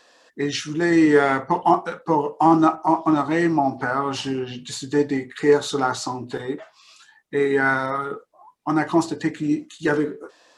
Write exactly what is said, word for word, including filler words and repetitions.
Et je voulais, euh, pour, pour honorer mon père, j'ai décidé d'écrire sur la santé. Et euh, on a constaté qu'il y avait